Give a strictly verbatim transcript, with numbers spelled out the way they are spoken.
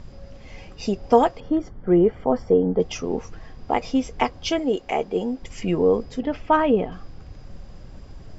He thought he's brave for saying the truth, but he's actually adding fuel to the fire.